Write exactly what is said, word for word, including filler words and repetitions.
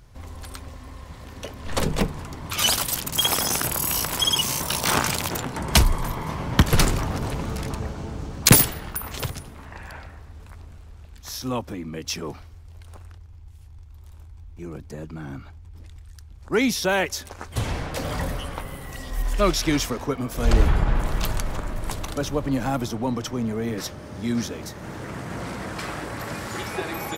Sloppy, Mitchell. You're a dead man. Reset! No excuse for equipment failure. Best weapon you have is the one between your ears. Use it.